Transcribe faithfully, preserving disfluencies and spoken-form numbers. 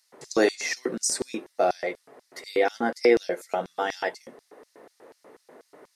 Play Short and Sweet by Teyana Taylor from my iTunes.